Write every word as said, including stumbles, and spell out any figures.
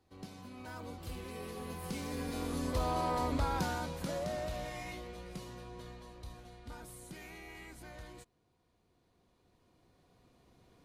I will give you all my praise, my seasons.